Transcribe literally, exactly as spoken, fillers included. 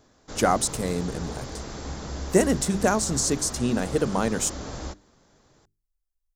Jobs came and went. Then in two thousand sixteen, I hit a minor